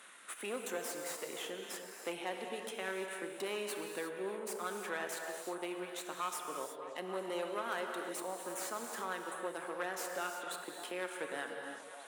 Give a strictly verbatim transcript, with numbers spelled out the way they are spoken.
Field dressing stations, they had to be carried for days with their wounds undressed before they reached the hospital, and when they arrived it was often some time before the harassed doctors could care for them.